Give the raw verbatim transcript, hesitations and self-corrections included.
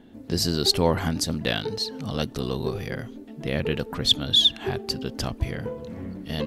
This is a store, Handsome Dens. I like the logo here. They added a Christmas hat to the top here. And